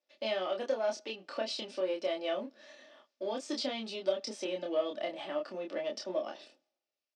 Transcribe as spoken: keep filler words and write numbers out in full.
Now, I've got the last big question for you, Danielle. What's the change you'd like to see in the world and how can we bring it to life?